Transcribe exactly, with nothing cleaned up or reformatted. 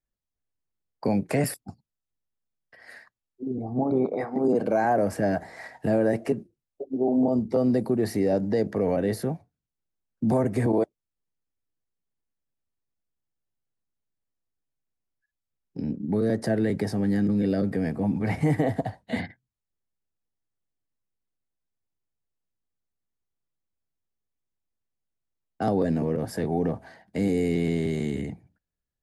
con queso. Y Es muy, es muy raro, o sea, la verdad es que tengo un montón de curiosidad de probar eso, porque bueno, voy a echarle queso mañana a un helado que me compre. Ah, bueno, bro, seguro. Eh,